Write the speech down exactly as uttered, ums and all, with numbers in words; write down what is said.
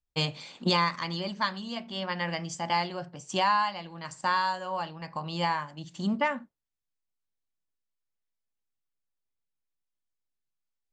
Eh, y a, a nivel familia, ¿qué van a organizar algo especial, algún asado, alguna comida distinta?